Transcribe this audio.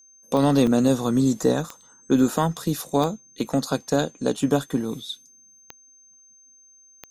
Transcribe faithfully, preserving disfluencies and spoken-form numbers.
Pendant des manœuvres militaires, le dauphin prit froid et contracta la tuberculose.